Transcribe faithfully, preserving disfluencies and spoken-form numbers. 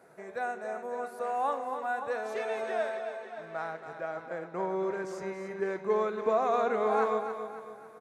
دیدن موسی اومده مقدم نور رسیده گل بارو